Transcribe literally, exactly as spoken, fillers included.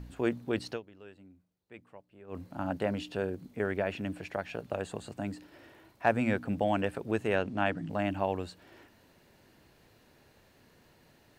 So we'd, we'd still be losing big crop yield, uh, damage to irrigation infrastructure, those sorts of things. Having a combined effort with our neighbouring landholders